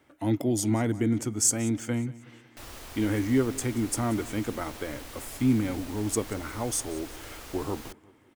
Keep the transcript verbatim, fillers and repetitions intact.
uncles might have been into the same thing. You know, have you ever taken the time to think about that? A female who grows up in a household where her